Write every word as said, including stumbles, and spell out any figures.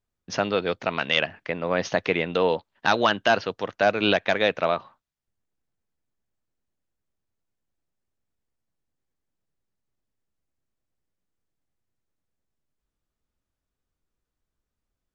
pensando de otra manera, que no está queriendo aguantar, soportar la carga de trabajo.